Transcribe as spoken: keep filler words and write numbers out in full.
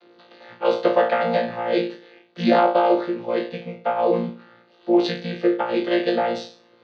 aus der Vergangenheit, die aber auch im heutigen Bauen positive Beiträge leisten.